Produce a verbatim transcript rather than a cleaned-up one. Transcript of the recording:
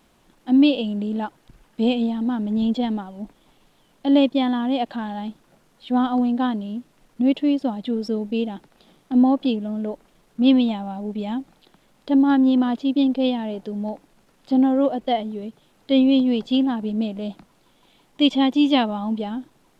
အမေအိမ်လေးလောက်ဘယ်အရာမှမငြိမ်းချမ်းပါဘူးအလေပြန်လာတဲ့အခါတိုင်းရွာအဝင်ကနေနှွေးထွေးစွာကြိုဆိုပေးတာအမောပြေလုံးလို့မေ့မရပါဘူးဗျာဓမ္မမြေမှာကြီးပြင်းခဲ့ရတဲ့သူမို့ကျွန်တော်တို့အသက်အရွယ်တရွေ့ရွေ့ကြီးလာပြီမဲ့လေတေချာကြည့်ကြပါအောင်ဗျာ